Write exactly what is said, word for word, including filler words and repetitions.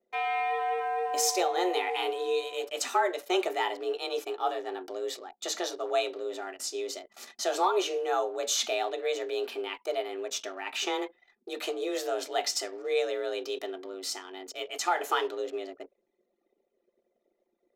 is still in there, and you, it, it's hard to think of that as being anything other than a blues lick, just because of the way blues artists use it. So as long as you know which scale degrees are being connected and in which direction, you can use those licks to really, really deepen the blues sound. And it's, it, it's hard to find blues music that